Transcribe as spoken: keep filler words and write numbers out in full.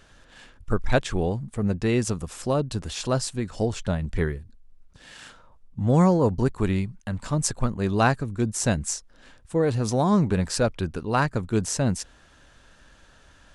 perpetual from the days of the flood to the Schleswig-Holstein period. Moral obliquity and consequently lack of good sense, for it has long been accepted that lack of good sense